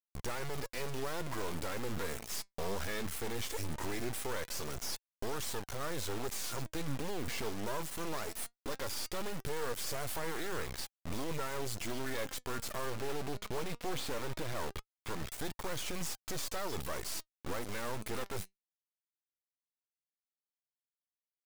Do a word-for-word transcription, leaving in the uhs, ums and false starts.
Diamond and lab-grown diamond bands, all hand-finished and graded for excellence. Or surprise her with something blue she'll love for life, like a stunning pair of sapphire earrings. Blue Nile's jewelry experts are available twenty-four seven to help, from fit questions to style advice. Right now, get up to